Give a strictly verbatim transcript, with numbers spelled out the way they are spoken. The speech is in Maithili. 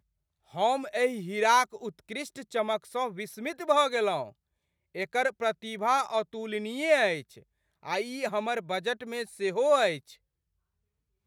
हम एहि हीराक उत्कृष्ट चमकसँ विस्मित भऽ गेलहुँ। एकर प्रतिभा अतुलनीय अछि आ ई हमर बजटमे सेहो अछि।